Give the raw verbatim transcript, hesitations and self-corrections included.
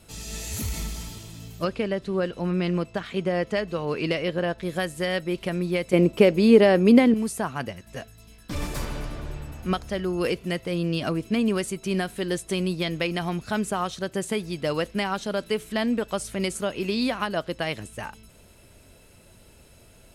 وكالة الأمم المتحدة تدعو إلى إغراق غزة بكمية كبيرة من المساعدات. مقتل اثنتين أو اثنين وستين فلسطينيا بينهم خمس عشرة سيدة واثني عشر طفلا بقصف إسرائيلي على قطاع غزة.